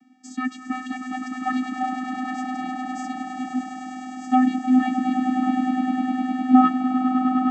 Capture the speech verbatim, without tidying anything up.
Search project starting progress. Starting